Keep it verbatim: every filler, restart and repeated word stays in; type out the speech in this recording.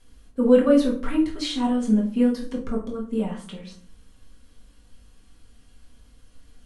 The woodways were pranked with shadows and the fields with the purple of the asters.